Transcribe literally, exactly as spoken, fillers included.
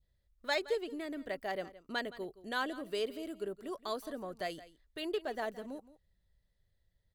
వైద్య విజ్ఞానం ప్రకారం మనకు నాలుగు వేర్వేరు గ్రూపులు అవసరమవుతాయి పిండి పదార్థము